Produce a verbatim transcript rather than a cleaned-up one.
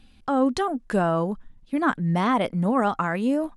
Oh, don't go. You're not mad at Nora, are you?